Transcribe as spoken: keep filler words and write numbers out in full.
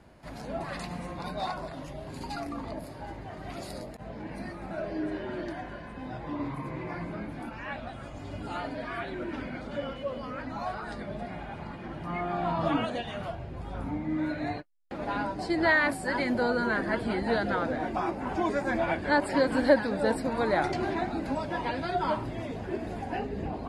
现在十点多钟了，还挺热闹的。那车子都堵着出不了。